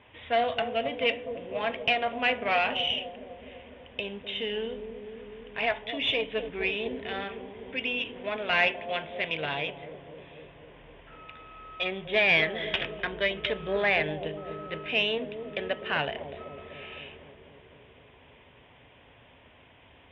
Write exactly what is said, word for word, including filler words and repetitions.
So I'm going to dip one end of my brush into, I have two shades of green, um, pretty, one light, one semi-light. And then I'm going to blend the paint in the palette.